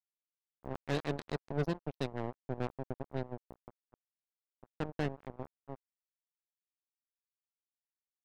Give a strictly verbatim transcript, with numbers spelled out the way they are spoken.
Uh, and, and it was interesting, uh, you know, when sometimes, you know,